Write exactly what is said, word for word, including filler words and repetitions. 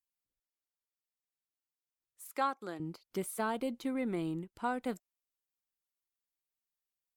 Scotland decided to remain part of